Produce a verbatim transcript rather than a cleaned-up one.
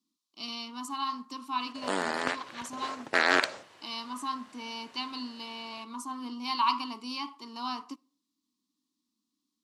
آه، مثلا ترفع رجلك لفوق مثلا. آه، مثلا ت- تعمل آه، مثلا اللي هي العجلة ديت اللي هو